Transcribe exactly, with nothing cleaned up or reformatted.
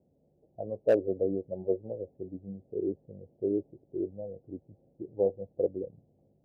Оно также дает нам возможность объединиться в решении стоящих перед нами критически важных проблем.